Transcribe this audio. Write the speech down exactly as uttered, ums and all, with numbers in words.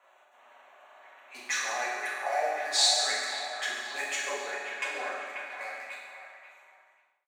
He tried with all his strength to wrench open the door of the Demonic.